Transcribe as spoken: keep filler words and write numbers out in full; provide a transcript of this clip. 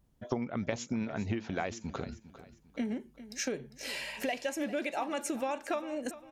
Zeitpunkt am besten an Hilfe leisten können. Mhm. Schön. Vielleicht lassen wir Birgit auch mal zu Wort kommen.